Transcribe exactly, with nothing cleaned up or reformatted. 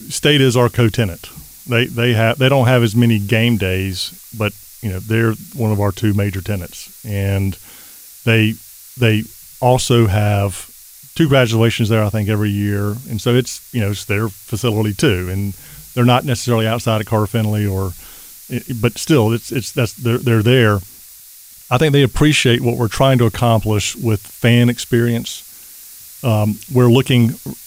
State is our co-tenant. They they have they don't have as many game days, but you know they're one of our two major tenants, and they they also have two graduations there, I think, every year, and so it's you know it's their facility too, and they're not necessarily outside at Carter Finley or, but still it's it's that's they're they're there. I think they appreciate what we're trying to accomplish with fan experience. Um, we're looking